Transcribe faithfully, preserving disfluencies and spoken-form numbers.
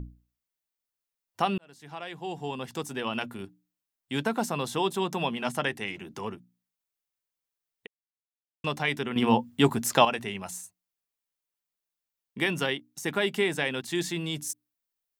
単なる支払い方法の一つではなく、豊かさの象徴ともみなされているドル。のタイトルにもよく使われています。現在、世界経済の中心に位置する